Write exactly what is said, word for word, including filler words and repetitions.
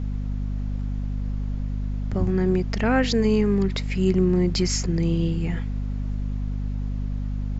полнометражные мультфильмы диснея